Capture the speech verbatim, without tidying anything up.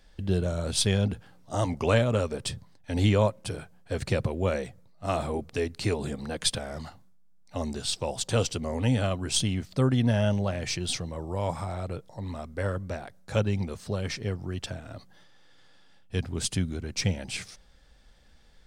that I said, I'm glad of it, and he ought to have kept away. I hope they'd kill him next time. On this false testimony, I received thirty-nine lashes from a rawhide on my bare back, cutting the flesh every time. It was too good a chance